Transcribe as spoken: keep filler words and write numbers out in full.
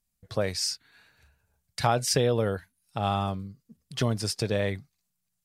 place. Todd Saylor um, joins us today.